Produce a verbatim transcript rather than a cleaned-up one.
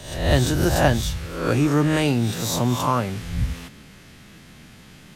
entered the tent, where he remained for some time.